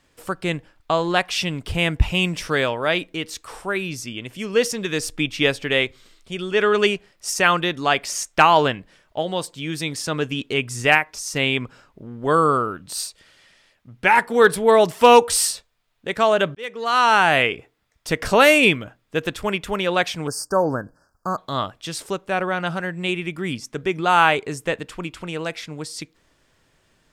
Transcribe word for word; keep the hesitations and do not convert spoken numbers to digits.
freaking election campaign trail, right? It's crazy. And if you listen to this speech yesterday, he literally sounded like Stalin, almost using some of the exact same words. Backwards world, folks. They call it a big lie to claim that the twenty twenty election was stolen. Uh-uh. Just flip that around one hundred eighty degrees. The big lie is that the twenty twenty election was secure.